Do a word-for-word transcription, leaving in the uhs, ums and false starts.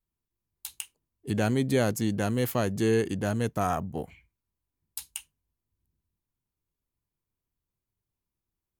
ìdá méjì àti ìdá mẹ́fà jẹ́ ìdá mẹ́ta àbọ̀.